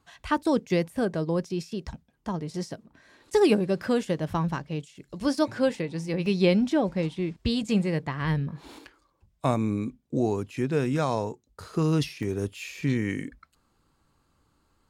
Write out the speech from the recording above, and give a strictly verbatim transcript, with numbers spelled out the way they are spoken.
他做决策的逻辑系统到底是什么。这个有一个科学的方法可以去，不是说科学，就是有一个研究可以去逼近这个答案吗？嗯，我觉得要科学的去